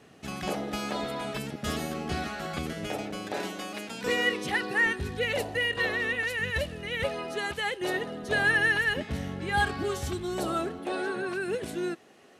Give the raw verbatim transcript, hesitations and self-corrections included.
Bir kepen giydirin inceden ince, yar kuşunu